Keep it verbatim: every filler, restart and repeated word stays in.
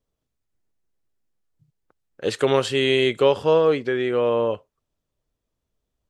Es como si cojo y te digo,